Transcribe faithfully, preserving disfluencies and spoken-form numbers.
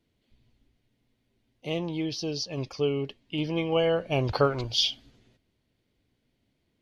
In uses include evening wear and curtains.